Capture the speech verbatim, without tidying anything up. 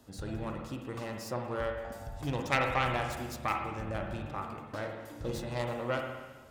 And so you want to keep your hand somewhere, you know, try to find that sweet spot within that V pocket, right? Place your hand on the rep,